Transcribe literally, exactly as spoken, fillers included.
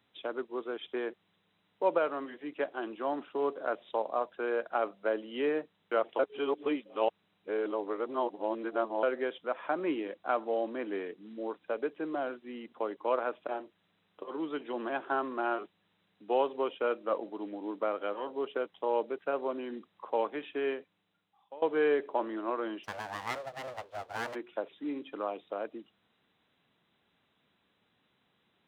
شب گذشته با برنامه‌ریزی که انجام شد از ساعت اولیه رفتار شد لاورن افغان دیدن برگشت و همه عوامل مرتبط مرزی پایکار هستند تا روز جمعه هم مرز باز باشد و عبور و مرور برقرار باشد تا بتوانیم کاهش خواب کامیون ها رو انشاءالله کسری این چهل و هشت ساعتی